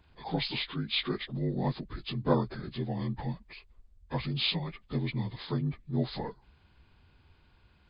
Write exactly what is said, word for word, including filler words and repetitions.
Across the street stretched more rifle pits and barricades of iron pipes, but inside there was neither friend nor foe.